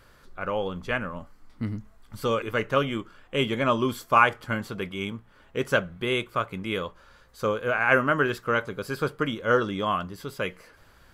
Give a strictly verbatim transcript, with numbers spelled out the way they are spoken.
at all in general. Mm-hmm. So if I tell you, hey, you're going to lose five turns of the game, it's a big fucking deal. So I remember this correctly because this was pretty early on. This was like